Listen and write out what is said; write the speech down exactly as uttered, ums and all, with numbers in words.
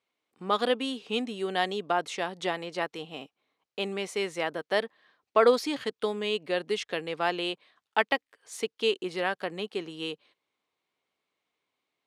مغربی ہند یونانی بادشاہ جانے جاتے ہیں، ان میں سے زیادہ تر پڑوسی خطوں میں گردش کرنے والے اٹک سکے اجرا کرنے کے لیے